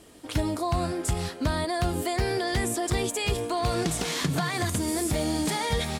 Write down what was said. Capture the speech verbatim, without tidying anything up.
Grund, meine Windel ist heute richtig bunt. Weihnachten in Windeln,